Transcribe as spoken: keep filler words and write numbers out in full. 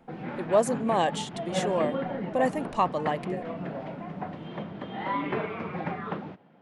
It wasn't much, to be sure, but I think Papa liked it.